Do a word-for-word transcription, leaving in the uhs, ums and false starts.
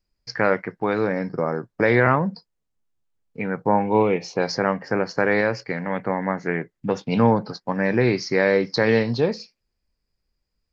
cada que puedo entro al playground y me pongo este, a hacer aunque sea las tareas, que no me toma más de dos minutos, ponele, y si hay challenges,